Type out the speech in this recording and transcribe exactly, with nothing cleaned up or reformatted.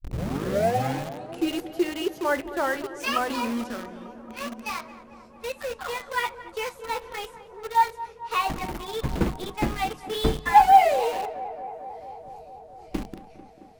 Cutie patootie, smarty patarty, smarty unitardy. This is just what, just like my scooters had the feet, either my feet or my head.